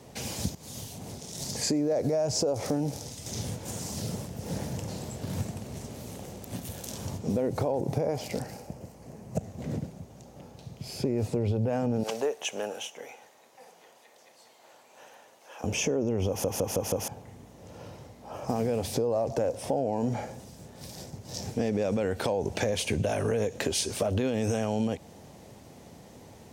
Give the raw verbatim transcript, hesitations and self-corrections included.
See that guy suffering. I better call the pastor. See if there's a down in the ditch ministry. I'm sure there's a f f f f. I got to fill out that form. Maybe I better call the pastor direct, because if I do anything, I won't make